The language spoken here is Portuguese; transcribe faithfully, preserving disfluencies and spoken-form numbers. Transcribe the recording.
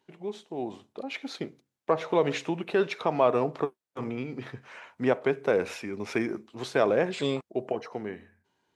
Muito gostoso. Acho que assim, particularmente tudo que é de camarão pra mim me apetece. Eu não sei, você é alérgico Sim. ou pode comer?